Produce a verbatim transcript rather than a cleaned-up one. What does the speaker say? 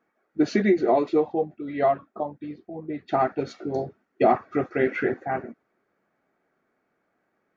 The city is also home to York County's only charter school, York Preparatory Academy.